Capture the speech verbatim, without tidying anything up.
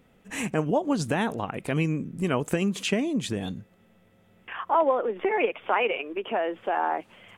And what was that like? I mean, you know, things changed then. Oh, well, it was very exciting because uh,